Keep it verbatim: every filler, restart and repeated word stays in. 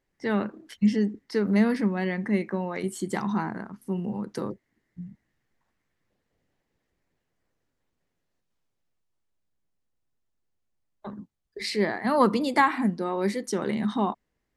就平时就没有什么人可以跟我一起讲话的，父母都。不是，因为我比你大很多，我是九零后。